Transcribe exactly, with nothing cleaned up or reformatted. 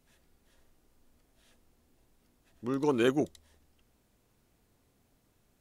물건 왜곡.